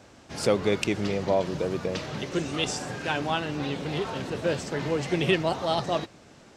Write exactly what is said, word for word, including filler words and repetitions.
So good keeping me involved with everything. You couldn't miss game one and you couldn't hit them for the first three quarters. You couldn't hit him last time.